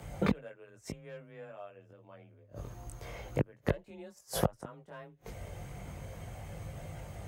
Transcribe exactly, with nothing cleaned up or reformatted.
That was a severe wear or is a mild wear. If it continues for some time,